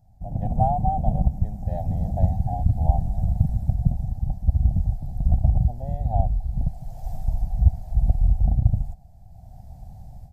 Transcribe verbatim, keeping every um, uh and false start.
มันเห็นล้ามากมันก็เป็นแตงนี้ไปหาสวนทะเลครับ